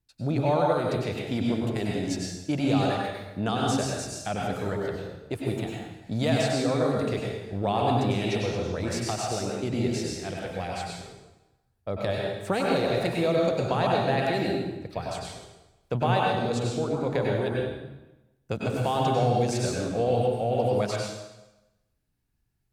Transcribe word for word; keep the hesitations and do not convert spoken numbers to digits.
We are going to kick Ibram Kendi's idiotic nonsense out of the curriculum, if we can. Yes, we are going to kick Robin DiAngelo's race-hustling idiocy out of the classroom. Okay? Frankly, I think we ought to put the Bible back in the classroom. The Bible, the most important book ever written, the, the font of all wisdom, all, all of West